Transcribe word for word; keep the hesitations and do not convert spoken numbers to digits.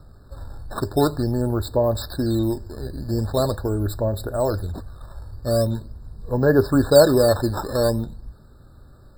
support the immune response to the inflammatory response to allergens. Um, omega three fatty acids um,